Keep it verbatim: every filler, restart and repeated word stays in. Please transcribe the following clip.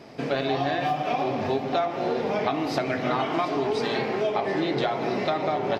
पहले है उपभोक्ता को हम संगठनात्मक रूप से अपनी जागरूकता का